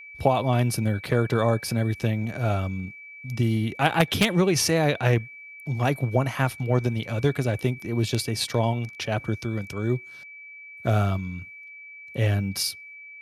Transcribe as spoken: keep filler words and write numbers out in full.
plot lines and their character arcs and everything. Um, the I, I can't really say I, I like one half more than the other because I think it was just a strong chapter through and through. Um, and